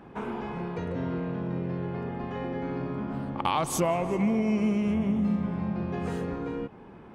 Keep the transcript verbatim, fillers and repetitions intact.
I saw the moon